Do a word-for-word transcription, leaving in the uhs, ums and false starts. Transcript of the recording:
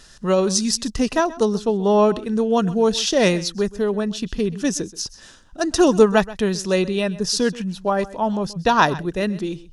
Rose used to take out the little lord in the one-horse chaise with her when she paid visits, until the rector's lady and the surgeon's wife almost died with envy.